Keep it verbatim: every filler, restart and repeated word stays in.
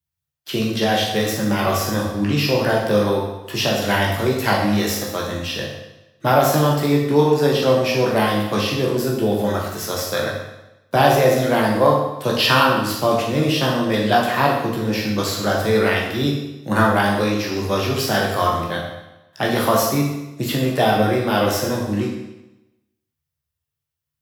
که این جشن به اسم مراسم هولی شهرت داره و توش از رنگ‌های طبیعی استفاده میشه. مراسم هم طی دو روز اجرا میشه و رنگ‌پاشی به روز دوم اختصاص داره. بعضی از این رنگ‌ها تا چند روز پاک نمیشن و ملت هر کدومشون با صورت‌های رنگی، اون هم رنگ‌های جور و جور سر کار میرن. اگه خواستید میتونید درباره مراسم هولی